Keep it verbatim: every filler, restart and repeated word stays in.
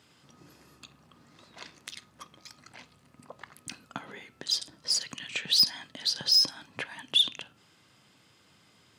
Arif's signature scent is a sun-drenched